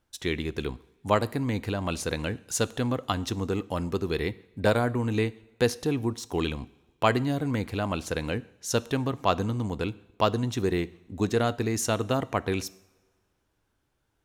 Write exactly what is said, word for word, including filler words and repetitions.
സ്റ്റേഡിയത്തിലും. വടക്കൻ മേഖലാ മത്സരങ്ങൾ സെപ്റ്റംബർ അഞ്ച് മുതൽ ഒൻപത് വരെ ഡെറാഡൂണിലെ പെസ്റ്റൽ വുഡ് സ്കൂളിലും പടിഞ്ഞാറൻ മേഖലാ മത്സരങ്ങൾ സെപ്റ്റംബർ പതിനൊന്ന് മുതൽ പതിനഞ്ച് വരെ ഗുജറാത്തിലെ സർദാർ പട്ടേൽ